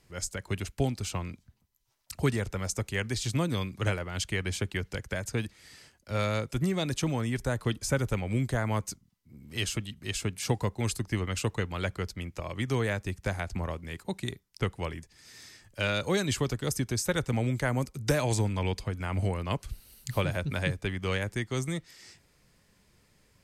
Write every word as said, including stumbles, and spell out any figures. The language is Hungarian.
vesztek, hogy most pontosan hogy értem ezt a kérdést, és nagyon releváns kérdések jöttek. Tehát, hogy uh, tehát nyilván egy csomóan írták, hogy szeretem a munkámat, és hogy, és hogy sokkal konstruktívabb, meg sokkal jobban leköt, mint a videójáték, tehát maradnék. Oké, okay, tök valid. Uh, olyan is voltak, hogy azt írta, hogy szeretem a munkámat, de azonnal ott hagynám holnap, ha lehetne helyette videójátékozni.